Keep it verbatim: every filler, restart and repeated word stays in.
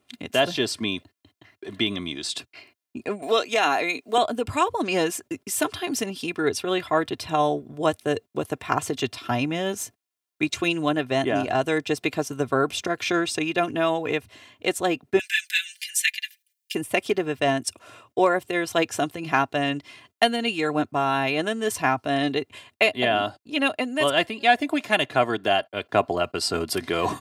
It's That's the... just me being amused. Well, yeah. I mean, well, the problem is sometimes in Hebrew, it's really hard to tell what the what the passage of time is between one event yeah. and the other, just because of the verb structure. So you don't know if it's like boom, boom, boom, consecutive consecutive events, or if there's like something happened and then a year went by and then this happened. And, yeah, and, you know, and that's, well, I think yeah, I think we kind of covered that a couple episodes ago.